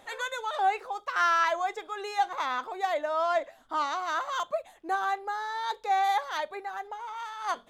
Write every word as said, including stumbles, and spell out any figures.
ไอ้ก็นึกว่าเฮ้ยเขาตายเว้ยฉันก็เรียกหาเขาใหญ่เลยหาหาหาไปนานมากแกหายไปนานมาก